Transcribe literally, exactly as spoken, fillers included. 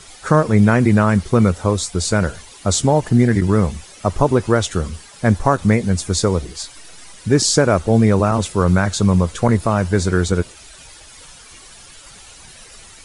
Currently ninety-nine Plymouth hosts the center, a small community room, a public restroom, and park maintenance facilities. This setup only allows for a maximum of twenty-five visitors at a